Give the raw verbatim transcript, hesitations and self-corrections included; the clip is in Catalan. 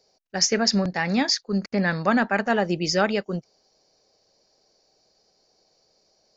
Les seves muntanyes contenen bona part de la divisòria continental.